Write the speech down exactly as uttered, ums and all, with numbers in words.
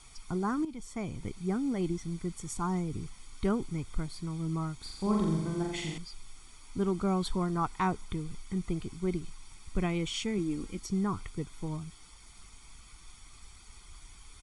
Allow me to say that young ladies in good society don't make personal remarks or deliver lectures. Little girls who are not out do it and think it witty, but I assure you it's not good form.